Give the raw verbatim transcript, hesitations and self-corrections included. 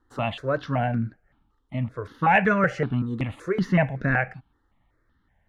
slash let's run. And for five dollars shipping, you get a free sample pack